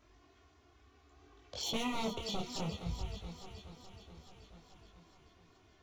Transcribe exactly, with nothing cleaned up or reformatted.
синяя птица